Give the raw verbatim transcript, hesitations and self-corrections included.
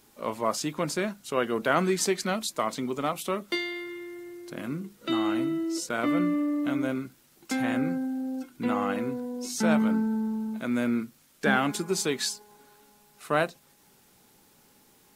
of our sequence here. So I go down these six notes, starting with an upstroke. ten, nine, seven, and then ten, nine, seven. And then down to the sixth fret,